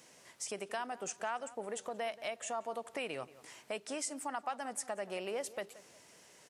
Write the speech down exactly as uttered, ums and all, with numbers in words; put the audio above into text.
Σχετικά με τους κάδους που βρίσκονται έξω από το κτίριο. Εκεί, σύμφωνα πάντα με τις καταγγελίες,